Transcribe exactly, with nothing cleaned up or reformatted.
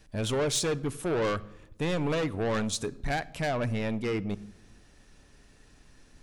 As I said before, them leghorns that Pat Callahan gave me